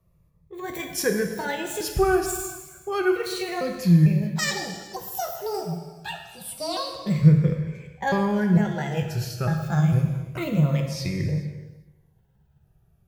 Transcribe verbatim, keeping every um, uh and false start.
What a surprise is worse. What should I do? Daddy, it's just me. Don't be scared. Oh, not my little stuff. I know it's you.